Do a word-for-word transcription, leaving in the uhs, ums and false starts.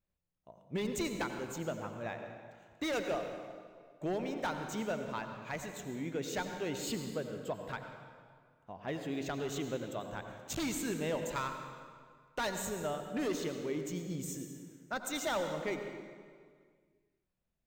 哦，民进党的基本盘会来了。第二个，国民党的基本盘还是处于一个相对兴奋的状态，哦，还是处于一个相对兴奋的状态，气势没有差，但是呢，略显危机意识。那接下来我们可以